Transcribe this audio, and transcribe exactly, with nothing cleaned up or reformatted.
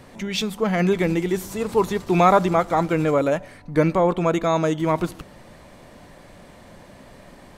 Situations को handle करने के लिए सिर्फ और सिर्फ तुम्हारा दिमाग काम करने वाला है। गन पावर तुम्हारी काम आएगी वहाँ पे।